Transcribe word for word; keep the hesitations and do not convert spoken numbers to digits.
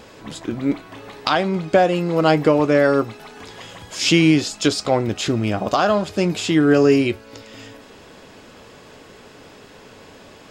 I'm betting when I go there, she's just going to chew me out. I don't think she really